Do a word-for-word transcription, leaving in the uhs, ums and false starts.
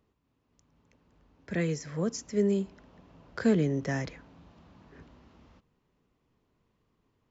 производственный календарь